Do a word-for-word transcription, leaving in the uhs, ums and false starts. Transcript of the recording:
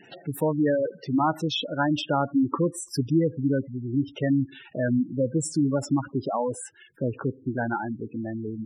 Bevor wir thematisch reinstarten, kurz zu dir, für die Leute, die dich nicht kennen. Ähm, wer bist du, was macht dich aus? Vielleicht kurz ein kleiner Einblick in dein Leben.